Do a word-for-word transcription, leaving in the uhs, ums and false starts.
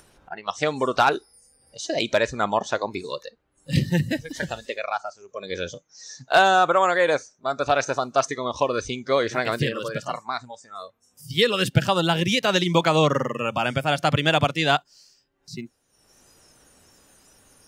Animación brutal. Eso de ahí parece una morsa con bigote. No sé exactamente qué raza se supone que es eso. Uh, pero bueno, Keireth, va a empezar este fantástico mejor de cinco y francamente yo no podría estar más emocionado. Cielo despejado en la grieta del invocador para empezar esta primera partida. Sin